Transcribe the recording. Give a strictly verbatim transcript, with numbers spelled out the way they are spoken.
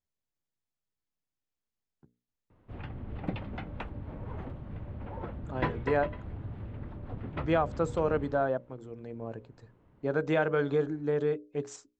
Aynen. Diğer bir hafta sonra bir daha yapmak zorundayım o hareketi. Ya da diğer bölgeleri eks,